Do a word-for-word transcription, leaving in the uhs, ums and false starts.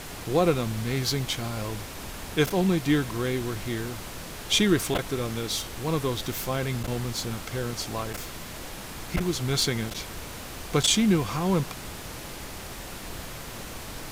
What an amazing child! If only dear Gray were here. She reflected on this, one of those defining moments in a parent's life. He was missing it, but she knew how important